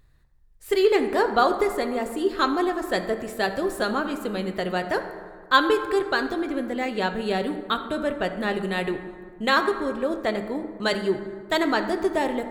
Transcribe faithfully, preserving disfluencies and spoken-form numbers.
శ్రీలంక బౌద్ధ సన్యాసి హమ్మలవ సద్దతిస్సాతో సమావేశమైన తరువాత, అంబేడ్కర్ పంతొమ్మిది వందల యాభై ఆరు అక్టోబర్ పద్నాలుగు నాడు నాగపూర్లో తనకు మరియు తన మద్దతుదారులకు